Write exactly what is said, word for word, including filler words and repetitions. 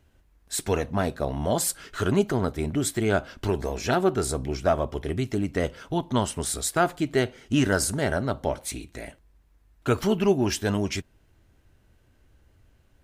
Според Майкъл Мос, хранителната индустрия продължава да заблуждава потребителите относно съставките и размера на порциите. Какво друго ще научите